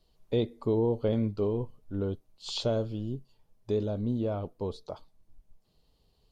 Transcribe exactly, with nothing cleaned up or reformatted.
È correndo le chiavi della mia posta.